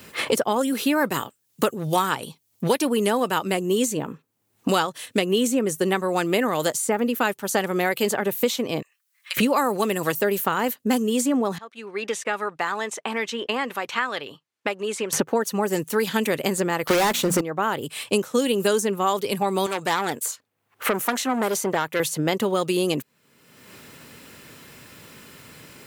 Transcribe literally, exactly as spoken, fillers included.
It's all you hear about. But why? What do we know about magnesium? Well, magnesium is the number one mineral that seventy-five percent of Americans are deficient in. If you are a woman over thirty-five, magnesium will help you rediscover balance, energy, and vitality. Magnesium supports more than three hundred enzymatic reactions in your body, including those involved in hormonal balance. From functional medicine doctors to mental well-being and